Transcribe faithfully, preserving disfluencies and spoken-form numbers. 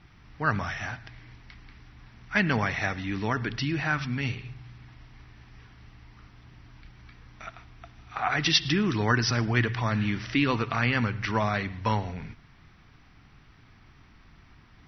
Where am I at? I know I have you, Lord, but do you have me? I just do, Lord, as I wait upon you, feel that I am a dry bone.